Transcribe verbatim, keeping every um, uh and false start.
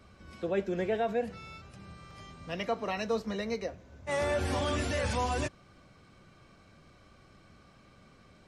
तो भाई तूने क्या कहा फिर? मैंने कहा पुराने दोस्त मिलेंगे क्या?